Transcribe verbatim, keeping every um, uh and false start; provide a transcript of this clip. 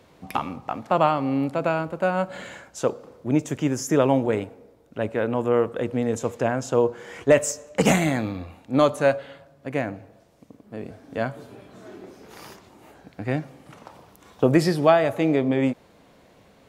Bam, bam, ba, bam, da, da, da, da. So we need to keep it still a long way, like another eight minutes of dance. So let's again, not uh, again, maybe, yeah? Okay? So this is why I think maybe